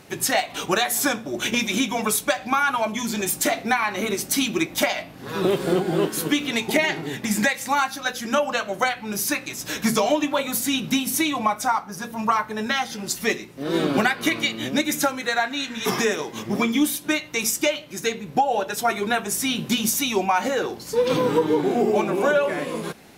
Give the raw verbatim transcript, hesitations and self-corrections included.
the tech. Well, that's simple. Either he gonna respect mine or I'm using his Tech nine to hit his T with a cat. Speaking of cat, these next lines should let you know that we're rapping the sickest. Cause the only way you'll see D C on my top is if I'm rocking the Nationals fitted. Mm. When I kick it, niggas tell me that I need me a deal. But when you spit, they skate cause they be bored. That's why you'll never see D C on my hills. On the real,